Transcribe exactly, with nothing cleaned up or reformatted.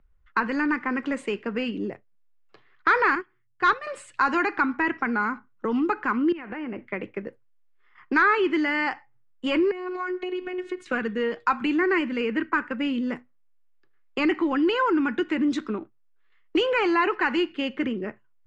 அதெல்லாம் நான் கணக்குல சேர்க்கவே இல்லை. ஆனா கமெண்ட்ஸ் அதோட கம்பேர் பண்ணா ரொம்ப கம்மியா தான் எனக்கு கிடைக்குது. நான் இதுல என்ன மானிட்டரி பெனிஃபிட்ஸ் வருது அப்படிலாம் நான் இதுல எதிர்பார்க்கவே இல்லை. எனக்கு ஒன்னே ஒண்ணு மட்டும் தெரிஞ்சுக்கணும். நீங்க எல்லாரும் கதையை கேக்குறீங்க,